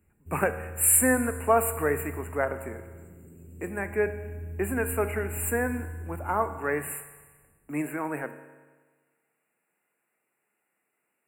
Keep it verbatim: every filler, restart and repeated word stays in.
But sin plus grace equals gratitude. Isn't that good? Isn't it so true? Sin without grace means we only have